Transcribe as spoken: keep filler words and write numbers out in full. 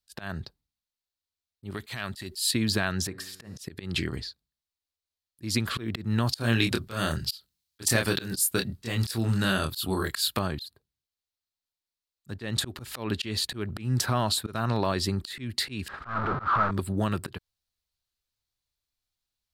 stand. He recounted Suzanne's extensive injuries. These included not only the burns, but evidence that dental nerves were exposed. The dental pathologist who had been tasked with analysing two teeth found at the home of one of the